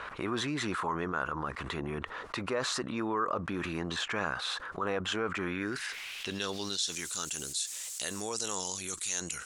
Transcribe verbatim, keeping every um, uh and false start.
"It was easy for me, madam," I continued, "to guess that you were a beauty in distress, when I observed your youth, the nobleness of your countenance, and more than all, your candor.